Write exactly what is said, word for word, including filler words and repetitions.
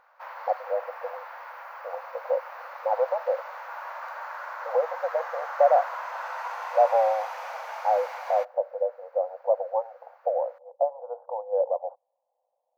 That's a very good thing. Okay. Now remember, the way this adventure is set up, level, I, I tested as you were going, it's level one to four. You end the school year at level